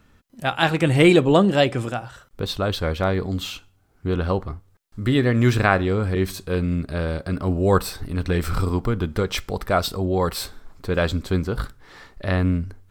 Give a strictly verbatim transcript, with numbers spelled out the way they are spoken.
Ja, eigenlijk een hele belangrijke vraag. Beste luisteraar, zou je ons willen helpen? B N R Nieuwsradio heeft een, uh, een award in het leven geroepen. De Dutch Podcast Award twintig twintig. En